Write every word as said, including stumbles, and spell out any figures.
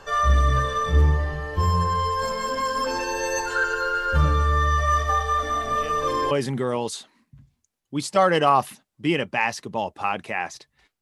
Boys and girls, we started off being a basketball podcast,